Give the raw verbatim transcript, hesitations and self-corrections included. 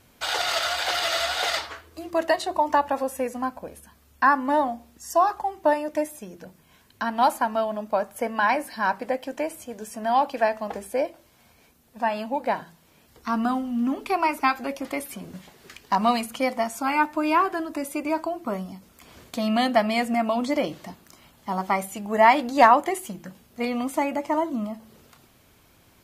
Importante eu contar para vocês uma coisa. A mão só acompanha o tecido. A nossa mão não pode ser mais rápida que o tecido, senão ó, o que vai acontecer? Vai enrugar. A mão nunca é mais rápida que o tecido. A mão esquerda só é apoiada no tecido e acompanha. Quem manda mesmo é a mão direita. Ela vai segurar e guiar o tecido, para ele não sair daquela linha.